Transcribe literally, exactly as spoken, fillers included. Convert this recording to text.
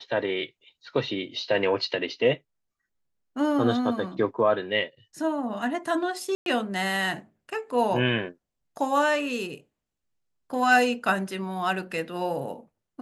したり、少し下に落ちたりして、うん楽しかった記うん。憶はあるね。そう、あれ楽しいよね。結う構ん。怖い、怖い感じもあるけど、